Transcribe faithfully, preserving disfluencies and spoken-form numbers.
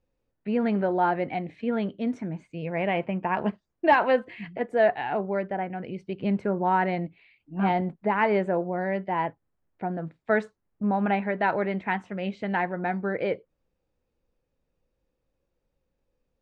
feeling the love and, and feeling intimacy, right? I think that was, that was, that's a, a word that I know that you speak into a lot. And, yeah. and that is a word that from the first moment I heard that word in transformation, I remember it